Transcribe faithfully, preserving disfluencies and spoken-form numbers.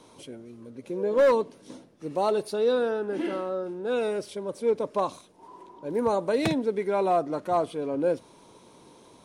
כשמדליקים נרות, זה בא לציין את הנס שמצאו את הפח. הימים הארבעים זה בגלל ההדלקה של הנס.